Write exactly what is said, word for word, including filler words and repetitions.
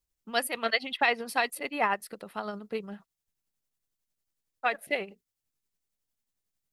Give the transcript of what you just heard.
Uma semana a gente faz um só de seriados que eu tô falando, prima. Pode ser.